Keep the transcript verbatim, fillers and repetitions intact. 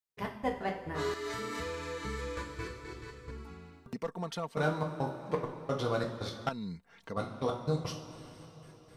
Cut that wet now. I per començar farem els esdeveniments que van